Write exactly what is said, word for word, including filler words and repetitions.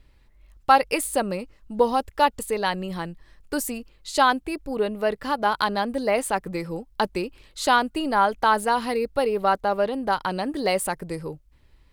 ਪਰ ਇਸ ਸਮੇਂ ਬਹੁਤ ਘੱਟ ਸੈਲਾਨੀ ਹਨ, ਤੁਸੀਂ ਸ਼ਾਂਤੀਪੂਰਨ ਵਰਖਾ ਦਾ ਆਨੰਦ ਲੈ ਸਕਦੇ ਹੋ ਅਤੇ ਸ਼ਾਂਤੀ ਨਾਲ ਤਾਜ਼ਾ ਹਰੇ ਭਰੇ ਵਾਤਾਵਰਣ ਦਾ ਆਨੰਦ ਲੈ ਸਕਦੇ ਹੋ।